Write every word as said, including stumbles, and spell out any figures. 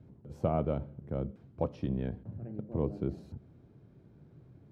sada kad počinje proces